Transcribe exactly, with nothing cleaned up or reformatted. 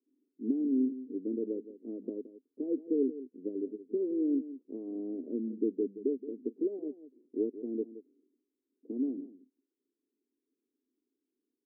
money, we went about, uh, about title, valedictorian, uh, and the, the best of the class. What kind of, come on.